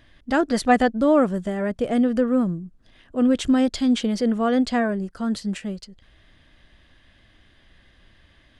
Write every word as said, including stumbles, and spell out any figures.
Doubtless by that door over there at the end of the room, on which my attention is involuntarily concentrated.